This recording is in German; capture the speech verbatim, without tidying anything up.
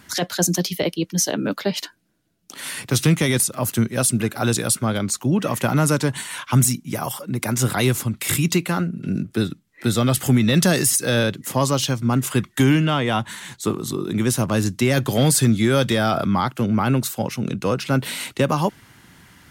repräsentative Ergebnisse ermöglicht. Das klingt ja jetzt auf den ersten Blick alles erstmal ganz gut. Auf der anderen Seite haben Sie ja auch eine ganze Reihe von Kritikern. Be- besonders prominenter ist äh, Forsa-Chef Manfred Güllner, ja so, so in gewisser Weise der Grand Seigneur der Markt- und Meinungsforschung in Deutschland, der behauptet,